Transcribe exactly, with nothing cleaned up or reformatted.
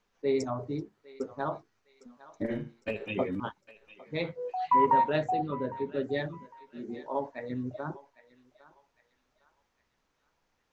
stay healthy, good health, and prosper. Okay. May the blessing of the Triple Gem be with all Kayam Muta.